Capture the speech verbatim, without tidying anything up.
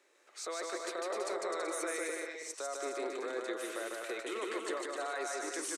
So I could turn to her and say, stop eating bread, you fat pig. Look at your thighs, you just